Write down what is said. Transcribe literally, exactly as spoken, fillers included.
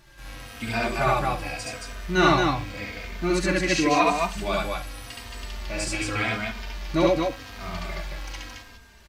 Do you have a problem with that, Sensor? No. No. Okay. No one's gonna piss you off? What? What? That's the ramp? Nope. Nope.